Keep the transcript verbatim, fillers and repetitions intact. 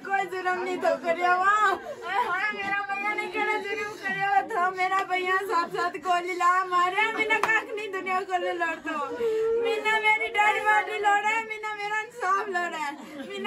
कोई जुर्म नहीं तो करिया वहाँ मेरा भैया ने केड़ा जुर्म करिया था। मेरा भैया साथ साथ गोली ला मारे मीना काक नहीं दुनिया को लड़ दो। मीना मेरी डर वाली लड़ है, मीना मेरा इंसाफ लड़ है।